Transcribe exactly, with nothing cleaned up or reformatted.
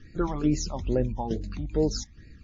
the release of Limbo Peoples,